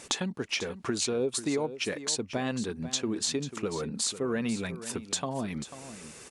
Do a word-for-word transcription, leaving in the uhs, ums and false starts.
Temperature preserves the objects abandoned to its influence for any length of time.